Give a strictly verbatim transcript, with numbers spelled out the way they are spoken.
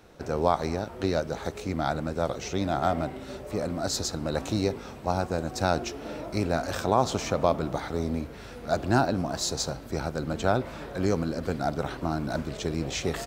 واعية، قيادة حكيمة على مدار عشرين عاما في المؤسسة الملكية، وهذا نتاج إلى إخلاص الشباب البحريني أبناء المؤسسة في هذا المجال. اليوم الابن عبد الرحمن عبد الجليل الشيخ